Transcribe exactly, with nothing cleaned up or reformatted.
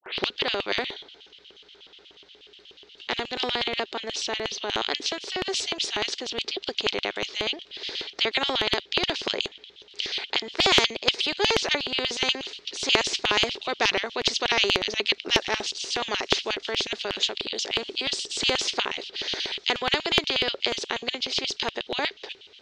flip it over. And I'm going to line it up on this side as well. And since they're the same size, because we duplicated everything, they're going to line up beautifully. And then, if you guys are using C S five or better, which is what I use, I get that asked so much, what version of Photoshop you use. I use C S five. And what I'm going to do is I'm going to just use Puppet Warp,